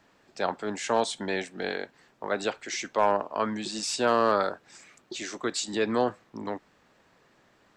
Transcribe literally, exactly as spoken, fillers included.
c'était un peu une chance, mais, je, mais on va dire que je suis pas un, un musicien euh, qui joue quotidiennement, donc